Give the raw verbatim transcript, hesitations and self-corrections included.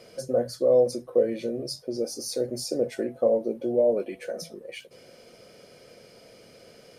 Maxwell's equations possess a certain symmetry called a duality transformation.